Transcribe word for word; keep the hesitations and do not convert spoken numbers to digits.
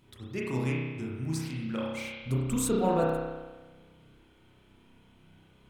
décoré de mousseline blanche. Donc tout ce branle-bas